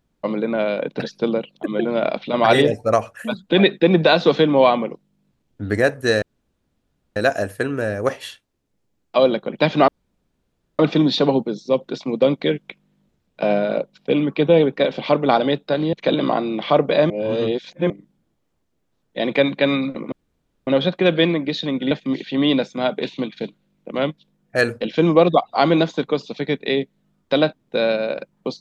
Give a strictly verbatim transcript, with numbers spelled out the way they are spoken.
عمل لنا انترستيلر، عمل لنا افلام حقيقة عاليه. الصراحة. بس تنت تنت ده اسوأ فيلم هو عمله. بجد. لا الفيلم وحش. اقول لك، ولا تعرف انه عامل فيلم شبهه بالظبط اسمه دانكيرك؟ آه فيلم كده بيتك- في الحرب العالميه الثانيه، بيتكلم عن حرب قام مم. آه في، يعني كان كان مناوشات كده بين الجيش الانجليزي في في مينا اسمها باسم الفيلم. تمام. حلو. الفيلم برضو عامل نفس القصه، فكره ايه؟ ثلاث